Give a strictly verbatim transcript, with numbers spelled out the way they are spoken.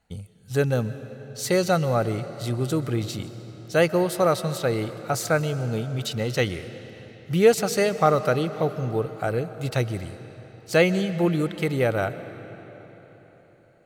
जोनोम से जानुवारि जिगुजौ ब्रैजि, जायखौ सरासनस्रायै आस्रानी मुङै मिथिनाय जायो, बियो सासे भारतारि फावखुंगुर आरो दिथागिरि, जायनि बलीवुड केरियारआ